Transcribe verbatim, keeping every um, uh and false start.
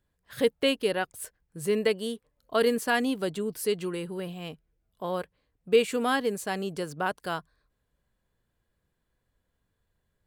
خطے کے رقص زندگی اور انسانی وجود سے جڑے ہوئے ہیں اور بے شمار انسانی جذبات کا